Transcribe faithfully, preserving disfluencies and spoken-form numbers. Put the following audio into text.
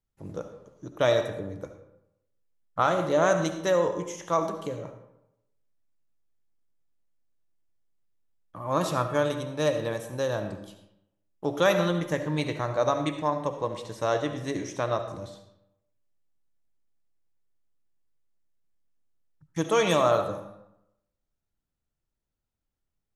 Bunda Ukrayna takımıydı. Hayır ya, ligde o üç üç kaldık ya. Ona Şampiyon Ligi'nde elemesinde elendik. Ukrayna'nın bir takımıydı kanka. Adam bir puan toplamıştı sadece. Bizi üç tane attılar. Kötü oynuyorlardı.